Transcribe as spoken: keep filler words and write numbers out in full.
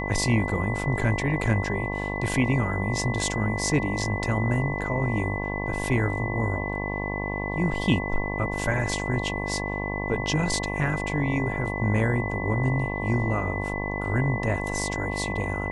I see you going from country to country, defeating armies and destroying cities until men call you the fear of the world. You heap up vast riches, but just after you have married the woman you love, grim death strikes you down.